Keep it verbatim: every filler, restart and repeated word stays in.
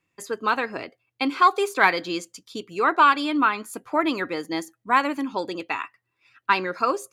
with motherhood and healthy strategies to keep your body and mind supporting your business rather than holding it back. I'm your host,